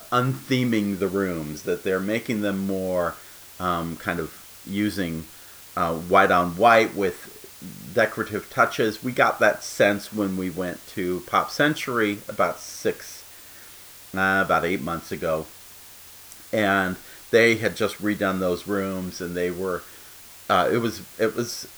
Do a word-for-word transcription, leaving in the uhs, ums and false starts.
untheming the rooms, that they're making them more um, kind of using uh, white on white with decorative touches. We got that sense when we went to Pop Century about six, uh, about eight months ago. And they had just redone those rooms, and they were, uh, it was, it was